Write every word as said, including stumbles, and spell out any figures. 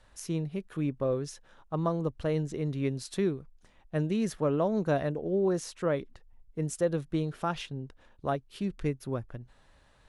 seen hickory bows among the Plains Indians too, and these were longer and always straight, instead of being fashioned like Cupid's weapon.